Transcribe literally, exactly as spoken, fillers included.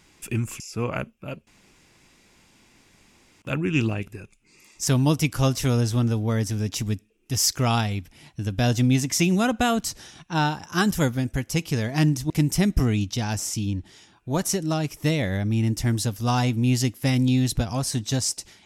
influence. So I, I, I really like that. So multicultural is one of the words that you would describe the Belgian music scene. What about uh, Antwerp in particular and contemporary jazz scene? What's it like there? I mean, in terms of live music venues, but also just